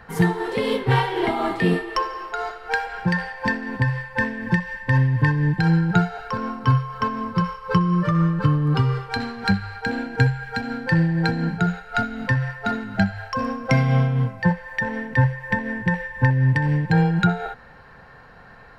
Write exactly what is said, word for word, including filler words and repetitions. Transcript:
Sudi Melodie.